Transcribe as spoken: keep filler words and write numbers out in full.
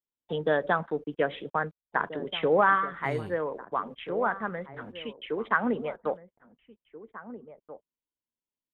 型的丈夫比较喜欢打足球啊，还是网球啊，他们想去球场里面做。